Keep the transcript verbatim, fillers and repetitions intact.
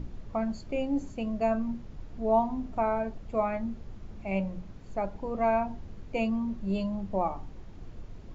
Constance Singam, Wong Kah Chun and Sakura Teng Ying Hua.